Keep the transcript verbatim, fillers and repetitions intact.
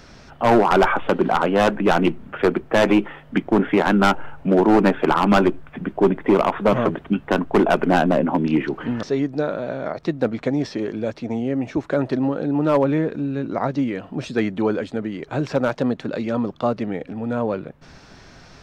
او على حسب الاعياد، يعني فبالتالي بيكون في عنا مرونة في العمل بيكون كتير افضل، آه. فبتمكن كل ابنائنا انهم يجوا. سيدنا اعتدنا بالكنيسة اللاتينية بنشوف كانت المناولة العادية مش زي الدول الاجنبية، هل سنعتمد في الايام القادمة المناولة